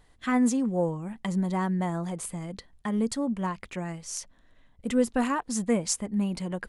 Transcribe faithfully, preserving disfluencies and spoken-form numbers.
Hansi wore, as Madame Mel had said, a little black dress. It was perhaps this that made her look